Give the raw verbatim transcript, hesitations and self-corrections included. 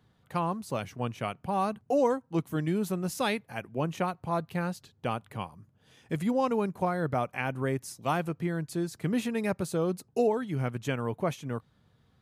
com slash one shot pod or look for news on the site at one shot podcast dot com. If you want to inquire about ad rates, live appearances, commissioning episodes, or you have a general question or